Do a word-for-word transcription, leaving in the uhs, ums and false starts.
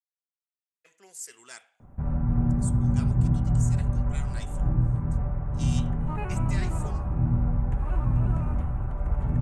ejemplo, un celular. Supongamos que tú te quisieras comprar un iPhone. Y este iPhone